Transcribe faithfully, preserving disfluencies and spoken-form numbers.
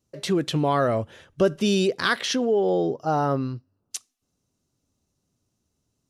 to it tomorrow, but the actual um